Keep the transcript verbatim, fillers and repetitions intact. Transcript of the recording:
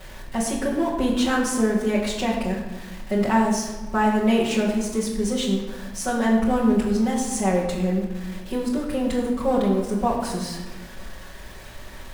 As he could not be Chancellor of the Exchequer, and as, by the nature of his disposition, some employment was necessary to him, he was looking to the cording of the boxes.